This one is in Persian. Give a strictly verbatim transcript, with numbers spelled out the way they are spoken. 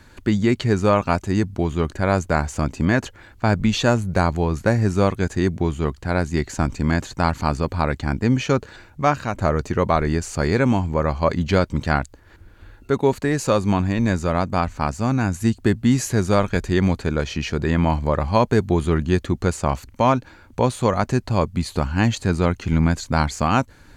به یک هزار قطعه بزرگتر از ده سانتی متر و بیش از دوازده هزار قطعه بزرگتر از یک سانتی متر در فضا پراکنده میشد و خطراتی را برای سایر ماهواره‌ها ایجاد میکرد. به گفته سازمان‌های نظارت بر فضا، نزدیک به بیست هزار قطعه متلاشی شده ماهواره‌ها به بزرگی توپ سافتبال با سرعت تا بیست و هشت هزار کیلومتر در ساعت